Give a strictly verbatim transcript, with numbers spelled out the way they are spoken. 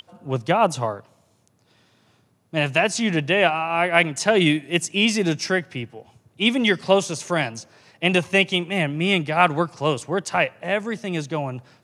with God's heart. Man, if that's you today, I, I can tell you, it's easy to trick people, even your closest friends, into thinking, man, me and God, we're close, we're tight, everything is going